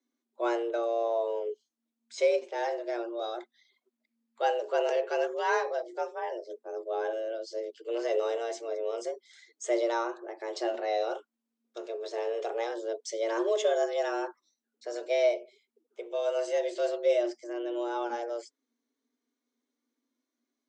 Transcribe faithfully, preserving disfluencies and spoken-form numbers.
Cuando... Sí, estaba diciendo que era buen jugador. Cuando, cuando, cuando jugaba, cuando, cuando jugaba, no sé, cuando jugaban los equipos, no sé, noveno, décimo, décimo, once, se llenaba la cancha alrededor, porque pues eran en torneos, se, se llenaba mucho, ¿verdad? Se llenaba. O sea, eso que, tipo, no sé si has visto esos videos que están de moda ahora de los